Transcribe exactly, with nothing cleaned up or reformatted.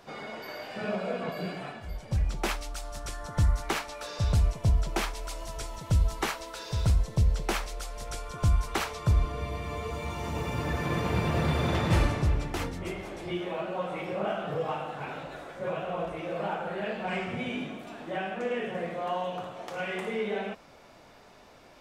ที่จังหวัดนครศรีธรรมราชอำเภอบางขันจังหวัดนครศรีธรรมราชเพราะฉะนั้นใครที่ยังไม่ได้ใส่ซองใครที่ยัง